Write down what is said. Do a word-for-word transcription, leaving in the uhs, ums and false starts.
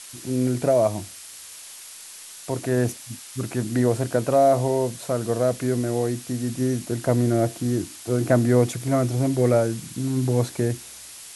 en el trabajo, porque, es- porque vivo cerca del trabajo, salgo rápido, me voy, ti, ti, ti, el camino de aquí, en cambio ocho kilómetros en bola, en un bosque.